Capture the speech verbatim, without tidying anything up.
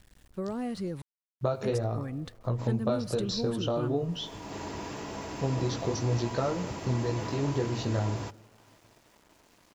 Va crear el compàs dels seus àlbums, un discurs musical, inventiu i original.